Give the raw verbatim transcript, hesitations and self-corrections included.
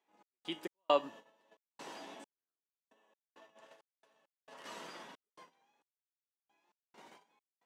Keep the club.